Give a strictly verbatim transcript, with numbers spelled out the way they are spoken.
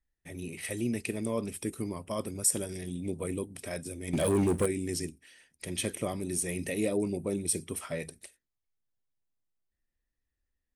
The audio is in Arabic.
يعني خلينا كده نقعد نفتكر مع بعض مثلا الموبايلات بتاعت زمان. اول موبايل نزل كان شكله عامل ازاي؟ انت ايه اول موبايل مسكته في حياتك؟